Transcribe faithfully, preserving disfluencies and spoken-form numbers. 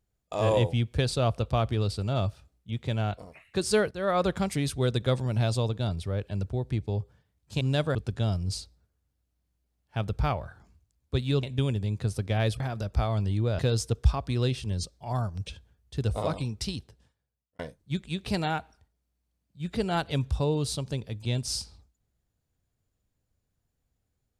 Oh. That if you piss off the populace enough, you cannot, because there there are other countries where the government has all the guns, right? And the poor people can never, with the guns, have the power. But you can't do anything because the guys have that power in the U S because the population is armed to the oh. fucking teeth. Right. You you cannot you cannot impose something against